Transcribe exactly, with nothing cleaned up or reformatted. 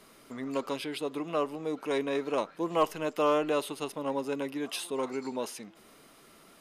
Հիմնական շեշտադրումն արվում է Ուկրաինայի վրա, որն արդեն հայտարարել է ասոցիացիան համաձայնագիրը չստորագրելու մասին։